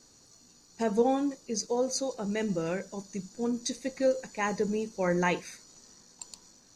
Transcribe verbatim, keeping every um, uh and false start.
Pavone is also a member of the Pontifical Academy for Life.